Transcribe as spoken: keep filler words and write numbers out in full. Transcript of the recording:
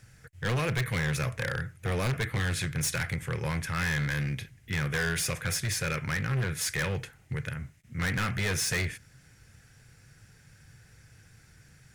there are a lot of Bitcoiners out there. There are a lot of Bitcoiners who've been stacking for a long time, and you know their self-custody setup might not have scaled with them, might not be as safe.